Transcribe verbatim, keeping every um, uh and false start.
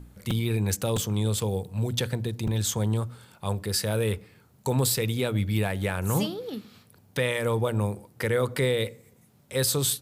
en Estados Unidos, o mucha gente tiene el sueño, aunque sea de cómo sería vivir allá, ¿no? Sí. Pero bueno, creo que esos